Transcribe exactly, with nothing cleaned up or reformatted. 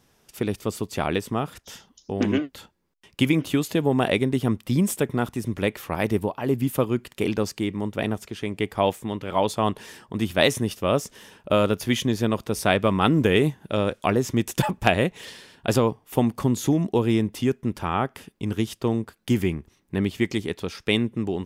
vielleicht was Soziales macht und mhm. Giving Tuesday, wo man eigentlich am Dienstag nach diesem Black Friday, wo alle wie verrückt Geld ausgeben und Weihnachtsgeschenke kaufen und raushauen und ich weiß nicht was, äh, dazwischen ist ja noch der Cyber Monday, äh, alles mit dabei, also vom konsumorientierten Tag in Richtung Giving, nämlich wirklich etwas spenden, wo